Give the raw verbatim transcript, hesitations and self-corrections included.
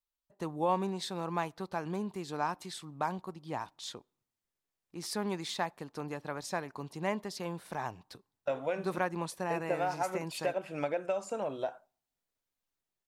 Sette uomini sono ormai totalmente isolati sul banco di ghiaccio. Il sogno di Shackleton di attraversare il continente si è infranto. Dovrà dimostrare resistenza.